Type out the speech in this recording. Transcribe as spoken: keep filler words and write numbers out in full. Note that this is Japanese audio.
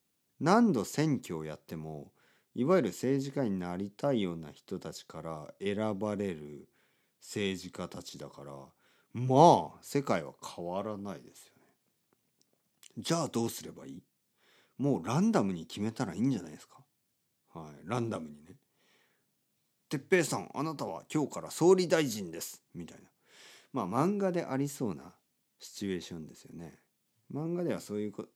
何度選挙をやっても、いわゆる政治家になりたいような人たちから選ばれる政治家たちだから、まあ世界は変わらないですよね。じゃあどうすればいい？もうランダムに決めたらいいんじゃないですか。はい、ランダムにね。哲平さん、あなたは今日から総理大臣ですみたいな。まあ漫画でありそうなシチュエーションですよね。漫画ではそういう